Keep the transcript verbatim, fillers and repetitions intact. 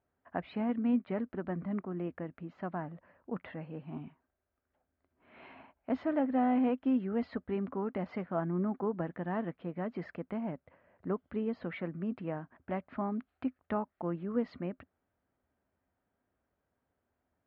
अब शहर में जल प्रबंधन को लेकर भी सवाल उठ रहे हैं। ऐसा लग रहा है कि यूएस सुप्रीम कोर्ट ऐसे कानूनों को बरकरार रखेगा जिसके तहत लोकप्रिय सोशल मीडिया प्लेटफॉर्म टिकटॉक को यूएस में